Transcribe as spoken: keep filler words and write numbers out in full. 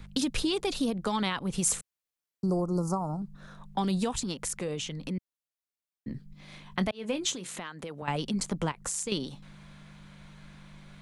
It appeared that he had gone out with his friend Lord Levant on a yachting excursion in and they eventually found their way into the Black Sea.